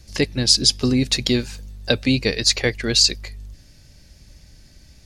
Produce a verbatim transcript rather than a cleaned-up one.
Thickness is believed to give a biga its characteristic.